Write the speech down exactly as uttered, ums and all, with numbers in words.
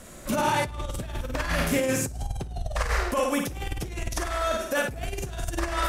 But we can't get a drug that pays us enough.